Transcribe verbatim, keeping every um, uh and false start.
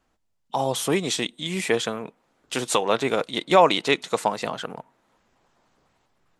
哦，所以你是医学生，就是走了这个也药理这这个方向是吗？